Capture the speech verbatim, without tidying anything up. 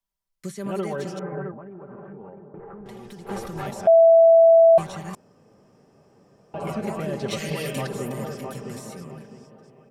Possiamo vederci al contenuto di questo mese. Piacerà. Ti appassiona.